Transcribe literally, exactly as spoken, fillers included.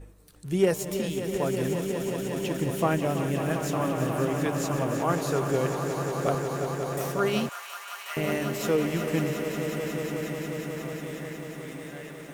V S T plugin, which you can find on the internet. Some of them are very good, some of them aren't so good, but free, and so you can